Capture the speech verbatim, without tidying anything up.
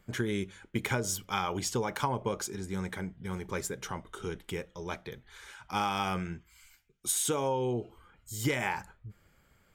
country, because uh, we still like comic books, it is the only con- the only place that Trump could get elected. Um, so, yeah,